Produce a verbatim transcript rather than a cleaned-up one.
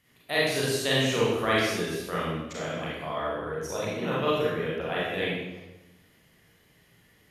existential crisis from Drive My Car, where it's like, you know, both are good, but I think